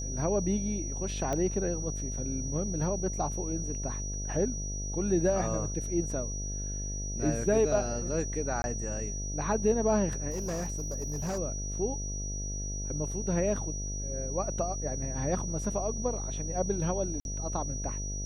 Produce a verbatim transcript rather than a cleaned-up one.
الهواء بيجي يخش عليه كده يخبط فيه، فالمهم الهواء بيطلع فوق وينزل تحت. حلو، كل ده احنا اه متفقين سوا. لا ازاي كده بقى غير كده عادي. ايوه لحد هنا بقى هيخ- ايه اللي هيحصل بقى؟ ان الهواء فوق المفروض هياخد آه، وقت أ- يعني هياخد مسافة اكبر عشان يقابل الهواء اللي اتقطع من تحت.